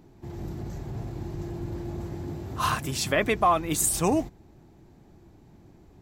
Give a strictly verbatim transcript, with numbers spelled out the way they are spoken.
Ah, die Schwebebahn ist so